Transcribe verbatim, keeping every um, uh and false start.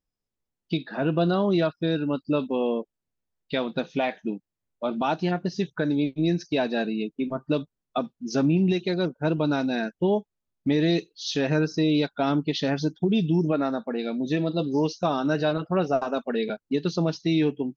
कि घर बनाऊं या फिर मतलब अ, क्या बोलता है फ्लैट लूं। और बात यहाँ पे सिर्फ कन्वीनियंस की आ जा रही है कि मतलब अब जमीन लेके अगर घर बनाना है तो मेरे शहर से या काम के शहर से थोड़ी दूर बनाना पड़ेगा मुझे, मतलब रोज का आना जाना थोड़ा ज्यादा पड़ेगा, ये तो समझते ही हो